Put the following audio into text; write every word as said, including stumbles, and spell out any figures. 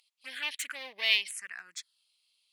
"You'll have to go away," said Ojo.